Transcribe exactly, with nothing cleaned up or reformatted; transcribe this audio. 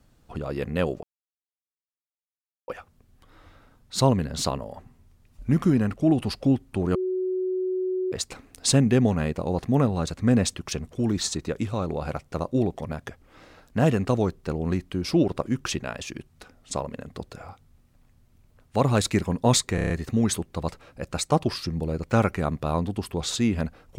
ohjaajien neuvoja. Salminen sanoo, nykyinen kulutuskulttuuri on sen demoneita ovat monenlaiset menestyksen kulissit ja ihailua herättävä ulkonäkö. Näiden tavoitteluun liittyy suurta yksinäisyyttä, Salminen toteaa. Varhaiskirkon askeetit muistuttavat, että statussymboleita tärkeämpää on tutustua siihen,